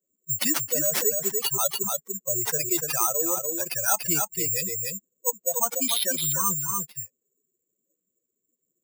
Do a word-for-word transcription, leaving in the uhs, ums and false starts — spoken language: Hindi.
जिस तरह से छात्र छात्र परिसर के चारों ओर कचरा फेंकते हैं वो बहुत ही शर्मनाक है।